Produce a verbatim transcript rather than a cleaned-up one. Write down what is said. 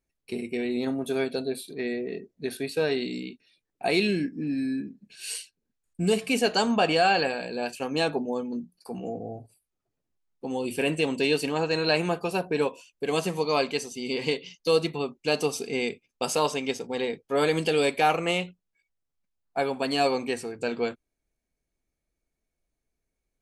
que, que venían muchos habitantes eh, de Suiza y ahí l- l- no es que sea tan variada la, la gastronomía como, en Mon- como, como diferente de Montevideo, sino vas a tener las mismas cosas, pero, pero más enfocado al queso, sí, todo tipo de platos eh, basados en queso. Ponele, probablemente algo de carne acompañado con queso, tal cual.